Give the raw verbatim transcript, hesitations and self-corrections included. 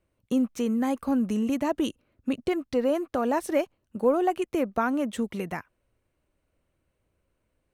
ᱤᱧ ᱪᱮᱱᱱᱟᱭ ᱠᱷᱚᱱ ᱫᱤᱞᱞᱤ ᱫᱷᱟᱹᱵᱤᱡ ᱢᱤᱫᱴᱟᱝ ᱴᱨᱮᱱ ᱛᱚᱞᱟᱥ ᱨᱮ ᱜᱚᱲᱚ ᱞᱟᱹᱜᱤᱫ ᱛᱮ ᱵᱟᱝᱼᱮ ᱡᱷᱩᱸᱠ ᱞᱮᱫᱟ ᱾